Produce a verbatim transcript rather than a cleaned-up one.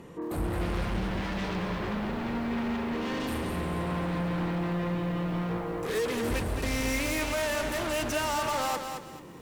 तेरी मिट्टी में दिल जावा